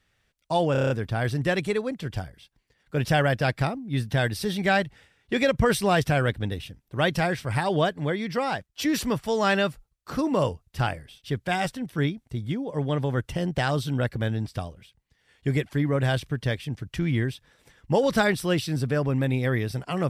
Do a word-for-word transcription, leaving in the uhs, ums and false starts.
all-weather tires and dedicated winter tires. Go to Tire Rack dot com, use the Tire Decision Guide. You'll get a personalized tire recommendation. The right tires for how, what, and where you drive. Choose from a full line of Kumho tires. Ship fast and free to you or one of over ten thousand recommended installers. You'll get free road hazard protection for two years. Mobile tire installation is available in many areas, and I don't know